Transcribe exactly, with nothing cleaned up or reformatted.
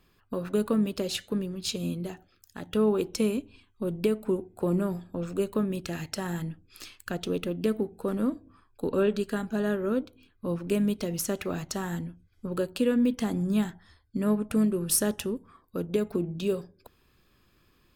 ovugeko mita kikumi mu kyenda ate owete odde ku kkono ovugeko mita ataano. Kati wetodde ku kkono ku Old Kampala Road ovuge mita bisatu ataano. Ovuga kilomita nnya n'obutundu busatu odde ku ddyo